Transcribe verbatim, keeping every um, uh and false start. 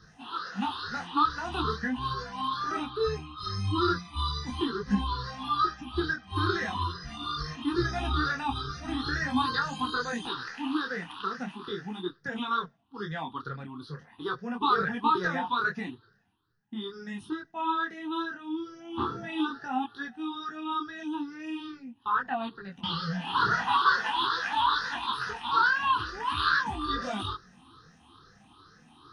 பாடி வரும் காற்றுக்கு உருவமில்லை பாட்டை அவாய்ட் பண்ணிட்டு